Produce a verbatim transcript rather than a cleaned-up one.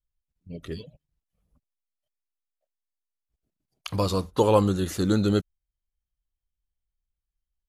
Ok. Bah, j'adore la musique, c'est l'une de mes